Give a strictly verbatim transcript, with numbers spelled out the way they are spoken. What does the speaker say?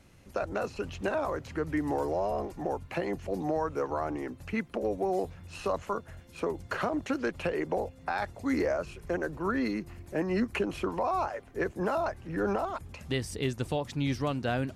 That message now, it's going to be more long, more painful, more the Iranian people will suffer. So come to the table, acquiesce, and agree, and you can survive. If not, you're not. This is the Fox News Rundown.